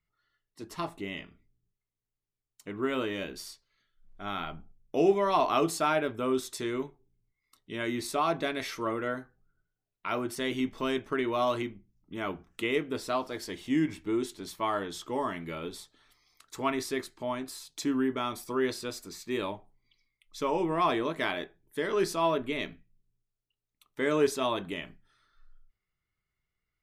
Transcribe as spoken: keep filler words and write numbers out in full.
It's a tough game. It really is. Uh, overall, outside of those two, you know, you saw Dennis Schroeder. I would say he played pretty well. He, you know, gave the Celtics a huge boost as far as scoring goes. twenty-six points, two rebounds, three assists, a steal. So overall, you look at it, fairly solid game. Fairly solid game.